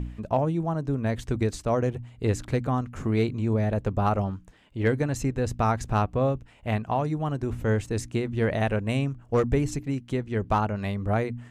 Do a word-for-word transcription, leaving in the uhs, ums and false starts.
And all you want to do next to get started is click on create new ad at the bottom. You're going to see this box pop up, and all you want to do first is give your ad a name, or basically give your bot a name, right?